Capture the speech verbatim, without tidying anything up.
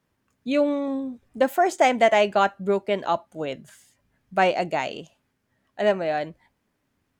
Yung the first time that I got broken up with by a guy, alam mo yon,